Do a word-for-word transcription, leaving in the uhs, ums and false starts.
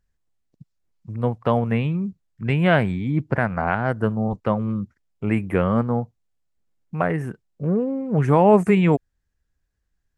não estão nem, nem aí para nada, não estão ligando. Mas um jovem